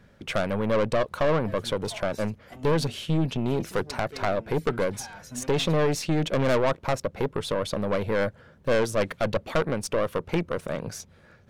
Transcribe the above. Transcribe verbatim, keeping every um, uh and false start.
trend, and we know adult coloring books are this trend, and there's a huge need for tactile paper goods. Stationery is huge. I mean, I walked past a paper source on the way here. There's like a department store for paper things.